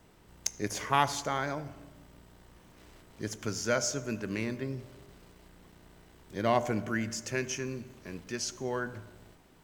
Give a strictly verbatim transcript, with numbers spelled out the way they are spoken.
It's hostile. It's possessive and demanding. It often breeds tension and discord.